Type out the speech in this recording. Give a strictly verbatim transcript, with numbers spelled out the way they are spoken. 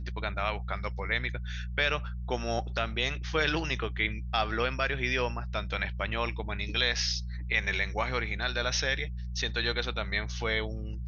tipo que andaba buscando polémica, pero como también fue el único que habló en varios idiomas, tanto en español como en inglés, en el lenguaje original de la serie, siento yo que eso también fue un,